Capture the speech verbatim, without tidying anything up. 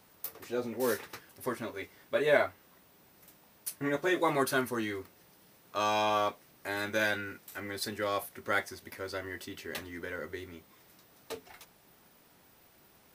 which doesn't work, unfortunately. But yeah, I'm gonna play it one more time for you, uh, and then I'm gonna send you off to practice because I'm your teacher and you better obey me.